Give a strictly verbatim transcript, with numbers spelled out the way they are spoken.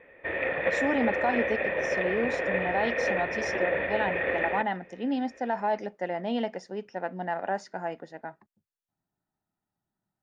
Suurimat kahju tekitas selle jõustumine väiksema sissetulekuga elanikele, vanematele inimestele, haiglatele ja neile, kes võitlevad mõne raske haigusega.